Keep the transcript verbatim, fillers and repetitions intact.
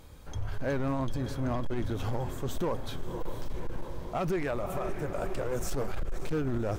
är det någonting som jag inte riktigt har förstått. Jag tycker i alla fall att det verkar rätt så kul att